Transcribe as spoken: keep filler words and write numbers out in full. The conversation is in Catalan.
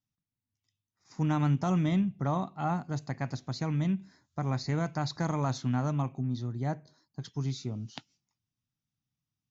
Fonamentalment, però, ha destacat especialment per la seva tasca relacionada amb el comissariat d'exposicions.